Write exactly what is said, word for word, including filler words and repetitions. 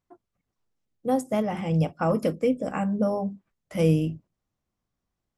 nó sẽ là hàng nhập khẩu trực tiếp từ Anh luôn. Thì